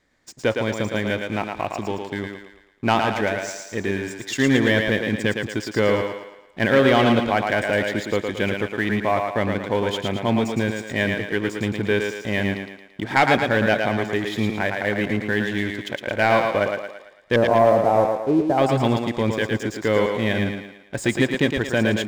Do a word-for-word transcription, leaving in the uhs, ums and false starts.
It's definitely something that's not possible to not address. It is extremely rampant in San Francisco. And early on in the podcast, I actually spoke to Jennifer Friedenbach from the Coalition on Homelessness. And if you're listening to this and you haven't heard that conversation, I highly encourage you to check that out. But there are about eight thousand homeless people in San Francisco, and a significant percentage